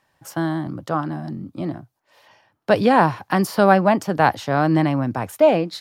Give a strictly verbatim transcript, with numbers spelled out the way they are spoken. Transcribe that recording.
and Madonna and, you know. But yeah, and so I went to that show, and then I went backstage,